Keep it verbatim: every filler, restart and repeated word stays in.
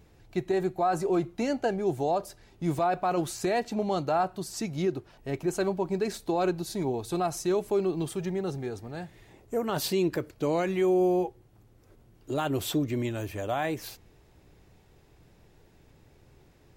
que teve quase oitenta mil votos e vai para o sétimo mandato seguido. É, queria saber um pouquinho da história do senhor. O senhor nasceu, foi no, no sul de Minas mesmo, né? Eu nasci em Capitólio, lá no sul de Minas Gerais.